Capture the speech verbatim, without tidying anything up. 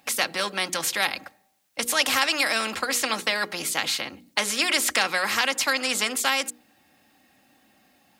that build mental strength. It's like having your own personal therapy session as you discover how to turn these insights